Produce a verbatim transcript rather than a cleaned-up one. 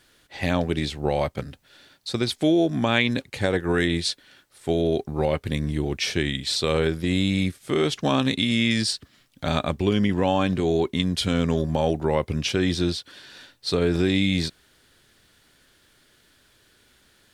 how it is ripened. So there's four main categories for ripening your cheese. So the first one is uh, a bloomy rind or internal mold ripened cheeses. So these